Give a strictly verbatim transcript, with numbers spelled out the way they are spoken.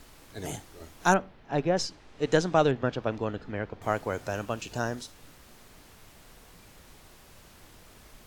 Anyway, I don't. I guess it doesn't bother me much if I'm going to Comerica Park, where I've been a bunch of times.